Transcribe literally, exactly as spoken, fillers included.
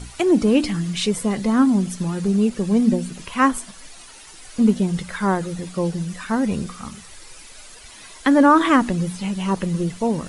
In the daytime she sat down once more beneath the windows of the castle, and began to card with her golden carding comb. And then all happened as it had happened before.